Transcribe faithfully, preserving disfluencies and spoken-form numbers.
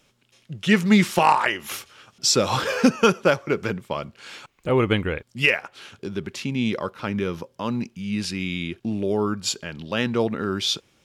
give me five. So that would have been fun. That would have been great. Yeah. The Bettini are kind of uneasy lords and landowners.